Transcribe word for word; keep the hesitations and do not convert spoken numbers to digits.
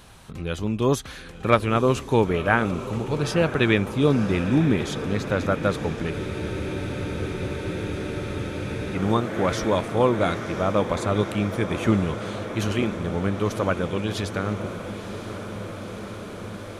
de asuntos relacionados co verán, como pode ser a prevención de lumes nestas datas completas. Continúan coa súa folga activada o pasado quince de xuño. Iso sí, de momento os traballadores están